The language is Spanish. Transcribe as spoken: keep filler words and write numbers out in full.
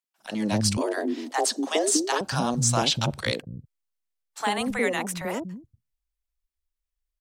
on your next order. That's quince.com slash upgrade. Planning for your next trip?